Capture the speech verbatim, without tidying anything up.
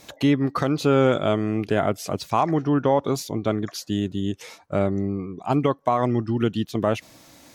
geben könnte, ähm, der als als Fahrmodul dort ist. Und dann gibt's die die ähm, andockbaren Module, die zum Beispiel